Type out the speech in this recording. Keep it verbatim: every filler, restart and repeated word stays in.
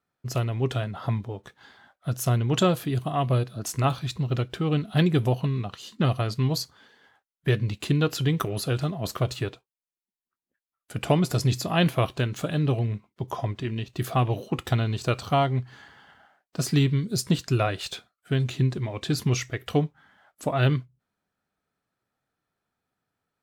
und seiner Mutter in Hamburg. Als seine Mutter für ihre Arbeit als Nachrichtenredakteurin einige Wochen nach China reisen muss, werden die Kinder zu den Großeltern ausquartiert. Für Tom ist das nicht so einfach, denn Veränderung bekommt ihm nicht. Die Farbe Rot kann er nicht ertragen. Das Leben ist nicht leicht für ein Kind im Autismus-Spektrum, vor allem